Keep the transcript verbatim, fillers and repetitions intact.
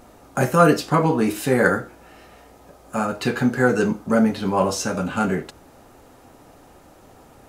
I thought it's probably fair uh, to compare the Remington Model seven hundred